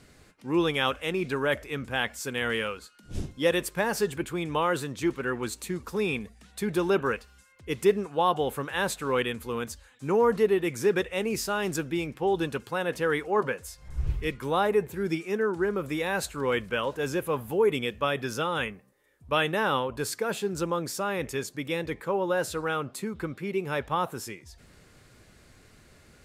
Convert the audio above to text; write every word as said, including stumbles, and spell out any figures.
ruling out any direct impact scenarios. Yet its passage between Mars and Jupiter was too clean, too deliberate. It didn't wobble from asteroid influence, nor did it exhibit any signs of being pulled into planetary orbits. It glided through the inner rim of the asteroid belt as if avoiding it by design. By now, discussions among scientists began to coalesce around two competing hypotheses.